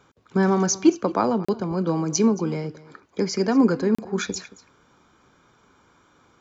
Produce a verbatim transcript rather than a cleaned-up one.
Моя мама спит, папа работа, мы дома, Дима гуляет. Как всегда, мы готовим кушать.